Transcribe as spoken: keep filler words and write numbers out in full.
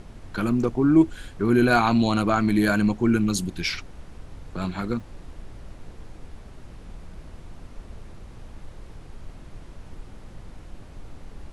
الكلام ده كله، يقول لي لا يا عم وانا بعمل ايه يعني، ما كل الناس بتشرب. فاهم حاجه؟